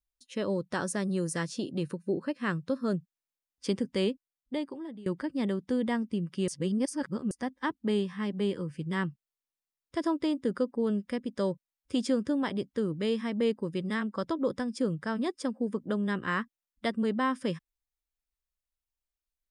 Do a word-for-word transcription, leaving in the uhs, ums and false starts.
Treo tạo ra nhiều giá trị để phục vụ khách hàng tốt hơn. Trên thực tế, đây cũng là điều các nhà đầu tư đang tìm kiếm với những startup B hai B ở Việt Nam. Theo thông tin từ Cocoon Capital, thị trường thương mại điện tử B hai B của Việt Nam có tốc độ tăng trưởng cao nhất trong khu vực Đông Nam Á, đạt mười ba phẩy